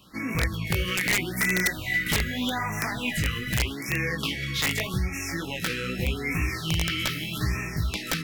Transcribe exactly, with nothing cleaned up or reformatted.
温的日子，天涯海角陪着你，谁叫你是我的唯一。